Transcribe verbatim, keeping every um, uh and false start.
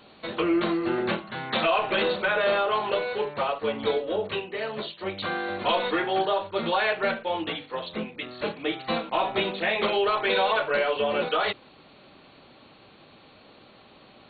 Blue. Softly spat out on the footpath when you're walking down the street. I've dribbled off the Glad wrap on defrosting bits of meat. I've been tangled up in eyebrows on a date.